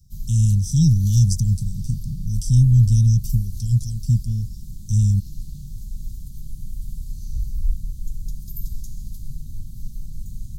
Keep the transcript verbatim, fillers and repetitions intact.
and he loves dunking on people. Like, he will get up, he will dunk on people. Um,